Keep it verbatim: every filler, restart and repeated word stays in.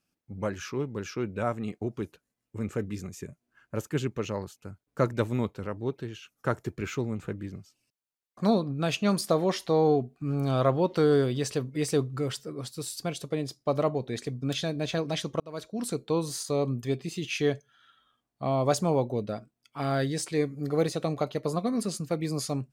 большой-большой давний опыт в инфобизнесе. Расскажи, пожалуйста, как давно ты работаешь, как ты пришел в инфобизнес? Ну, начнем с того, что работаю, если, если что, что, смотри, что понять под работу. Если начинать, начал, начал продавать курсы, то с две тысячи восьмого года. А если говорить о том, как я познакомился с инфобизнесом,